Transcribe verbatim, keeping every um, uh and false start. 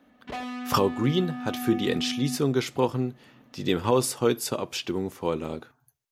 Frau Green hat für die Entschließung gesprochen, die dem Haus heute zur Abstimmung vorlag.